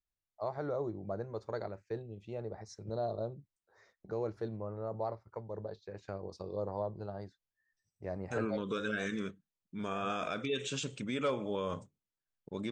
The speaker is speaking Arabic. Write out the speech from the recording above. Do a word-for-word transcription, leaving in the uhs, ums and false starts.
اه حلو قوي. وبعدين بتفرج على فيلم فيه يعني بحس ان انا فاهم جوه الفيلم، وان انا بعرف اكبر بقى الشاشه واصغرها واعمل اللي انا عايزه. يعني حلو حلو الموضوع قوي. ده يعني. ما ابيع الشاشه الكبيره و... واجيب